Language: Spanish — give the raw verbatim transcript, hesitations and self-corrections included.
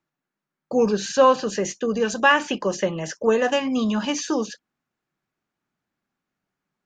Cursó sus estudios básicos en la Escuela del Niño Jesús.